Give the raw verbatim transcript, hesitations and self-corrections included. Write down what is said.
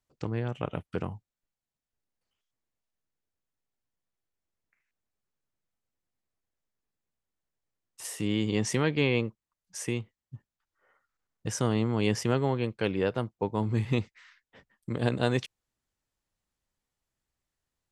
Esto medio raras, pero sí, y encima que en- sí, eso mismo, y encima como que en calidad tampoco me, me han, han hecho